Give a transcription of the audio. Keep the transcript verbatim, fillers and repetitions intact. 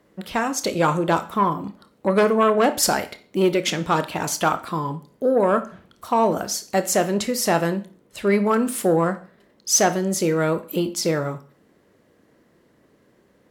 podcast at yahoo dot com, or go to our website, the addiction podcast dot com, or call us at seven two seven, three one four, seven zero eight zero.